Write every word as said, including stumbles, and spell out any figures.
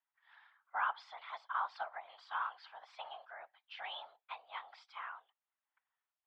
Robson has also written songs for the singing group Dream and Youngstown.